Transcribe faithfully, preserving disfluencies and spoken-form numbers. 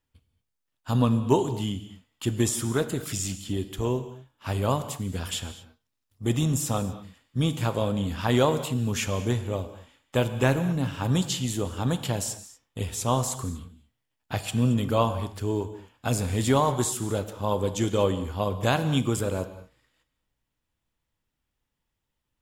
همان بعدی که به صورت فیزیکی تو حیات می بخشد. بدین سان می توانی حیاتی مشابه را در درون همه چیز و همه کس احساس کنی. اکنون نگاه تو از حجاب صورتها و جداییها در می گذرد